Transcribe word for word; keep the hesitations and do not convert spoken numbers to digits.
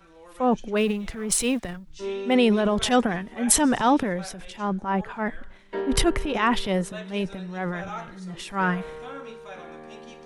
folk waiting to receive them, many little children, and some elders of childlike heart, who took the ashes and laid them reverently in the shrine.